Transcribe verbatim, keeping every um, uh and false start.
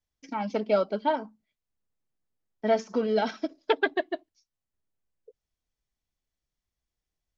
इसका आंसर क्या होता था? रसगुल्ला।